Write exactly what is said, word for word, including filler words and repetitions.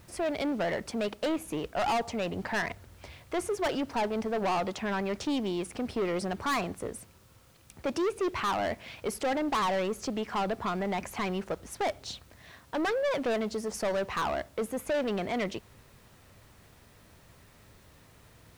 to an inverter to make A C, or alternating current. This is what you plug into the wall to turn on your T Vs, computers, and appliances. The D C power is stored in batteries to be called upon the next time you flip a switch. Among the advantages of solar power is the saving in energy.